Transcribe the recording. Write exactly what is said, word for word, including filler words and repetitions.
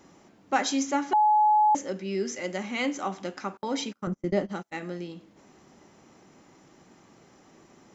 but she suffered abuse at the hands of the couple she considered her family